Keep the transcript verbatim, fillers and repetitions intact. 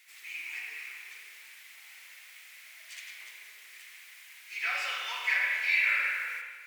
He doesn't look at Peter